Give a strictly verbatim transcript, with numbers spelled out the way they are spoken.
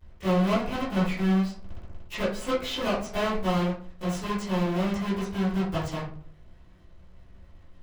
For more chemical truths, trip six shots of wine and saute one tablespoon of butter.